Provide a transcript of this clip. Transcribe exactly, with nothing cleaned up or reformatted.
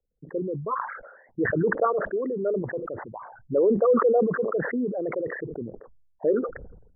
كلمه بحر يخلوك تعرف تقول ان انا بفكر في بحر. لو انت قلت لا بفكر فيه يبقى انا كده كسبت نقطه. حلو.